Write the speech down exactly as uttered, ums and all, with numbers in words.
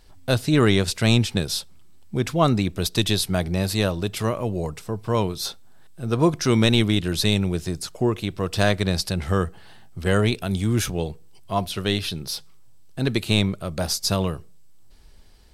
A Theory of Strangeness, which won the prestigious Magnesia Litera Award for Prose. The book drew many readers in with its quirky protagonist and her very unusual observations, and it became a bestseller.